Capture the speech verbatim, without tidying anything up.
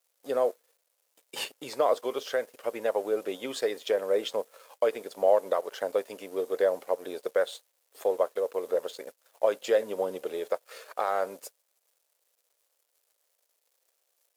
you know, he's not as good as Trent. He probably never will be. You say it's generational. I think it's more than that with Trent. I think he will go down probably as the best fullback Liverpool have ever seen. I genuinely believe that. And